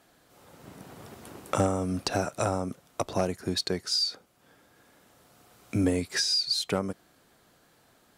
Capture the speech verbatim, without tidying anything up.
Um, ta um, Applied Acoustics makes strum